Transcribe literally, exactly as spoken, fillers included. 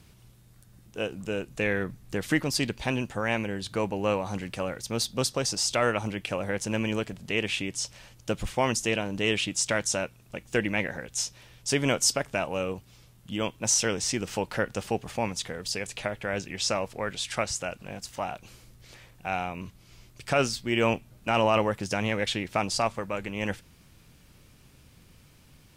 the, the their their frequency dependent parameters go below one hundred kilohertz. Most most places start at one hundred kilohertz, and then when you look at the data sheets, the performance data on the data sheet starts at like thirty megahertz. So even though it's spec'd that low, you don't necessarily see the full cur the full performance curve. So you have to characterize it yourself, or just trust that eh, it's flat. Um, because we don't, not a lot of work is done here. We actually found a software bug in the interface.